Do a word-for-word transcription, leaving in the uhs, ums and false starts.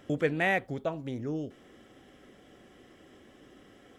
กูเป็นแม่กูต้องมีลูก